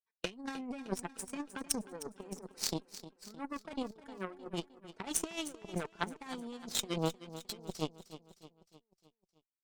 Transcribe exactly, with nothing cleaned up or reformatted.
沿岸での作戦活動を継続し、その後とに部下が及び、大西洋での艦隊演習に